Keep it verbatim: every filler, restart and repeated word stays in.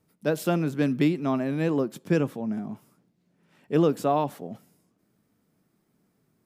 That son has been beaten on it, and it looks pitiful now. It looks awful.